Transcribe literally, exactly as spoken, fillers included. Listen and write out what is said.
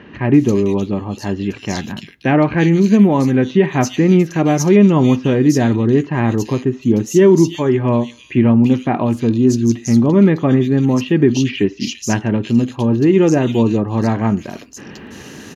خرید را به بازارها تزریق کردند. در آخرین روز معاملاتی هفته نیز خبرهای نامساعدی درباره تحرکات سیاسی اروپایی‌ها، پیرامون فعالسازی زود هنگام مکانیزم ماشه به گوش رسید و تلاطم تازه‌ای را در بازارها رقم زد.